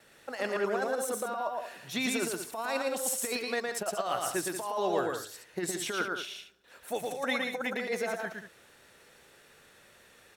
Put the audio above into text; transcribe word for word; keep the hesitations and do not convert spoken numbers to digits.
and relentless about Jesus' final statement to us, his followers, his church. For forty, forty days after